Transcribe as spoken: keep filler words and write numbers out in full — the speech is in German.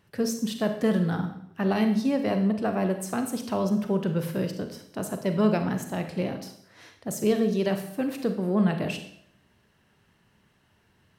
Küstenstadt Dirna. Allein hier werden mittlerweile zwanzigtausend Tote befürchtet. Das hat der Bürgermeister erklärt. Das wäre jeder fünfte Bewohner der Stadt.